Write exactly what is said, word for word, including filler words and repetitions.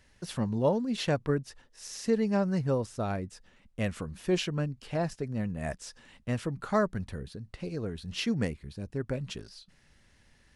from lonely shepherds sitting on the hillsides, and from fishermen casting their nets, and from carpenters and tailors and shoemakers at their benches.